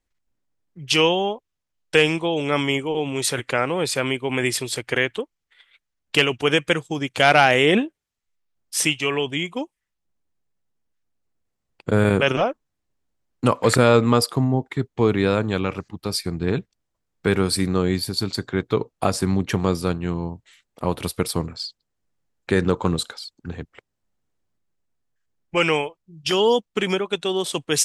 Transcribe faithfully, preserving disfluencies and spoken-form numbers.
Yo tengo un amigo muy cercano, ese amigo me dice un secreto que lo puede perjudicar a él si yo lo digo, Eh, ¿verdad? no, o sea, es más como que podría dañar la reputación de él, pero si no dices el secreto, hace mucho más daño a otras personas que no conozcas, un ejemplo. Bueno, yo primero que todo sospe-